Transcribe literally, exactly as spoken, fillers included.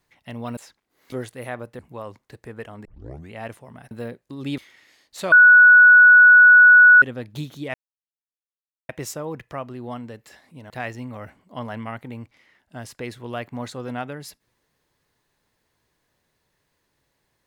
And one of the levers they have at the, well, to pivot on the, the ad format. The lever. So, a bit of a geeky episode, probably one that, you know, advertising or online marketing uh, space will like more so than others.